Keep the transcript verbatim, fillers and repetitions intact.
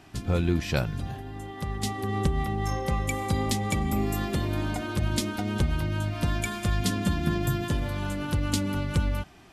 pollution.